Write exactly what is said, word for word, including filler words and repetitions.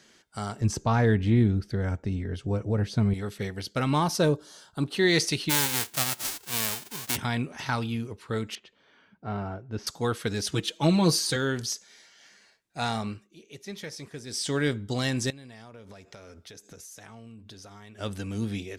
uh, inspired you throughout the years? What What are some of your favorites? But I'm also I'm curious to hear your thoughts, you know, behind how you approached uh, the score for this, which almost serves. Um, it's interesting because it sort of blends in and out of like the just the sound design of the movie. It